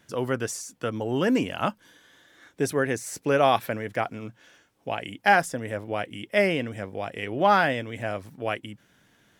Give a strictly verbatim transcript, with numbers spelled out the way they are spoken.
Over this, the millennia, this word has split off, and we've gotten Y E S, and we have Y E A, and we have Y A Y, and we have Y E